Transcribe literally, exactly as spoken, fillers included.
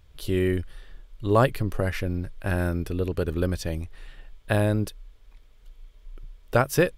Q, light compression, and a little bit of limiting. And that's it.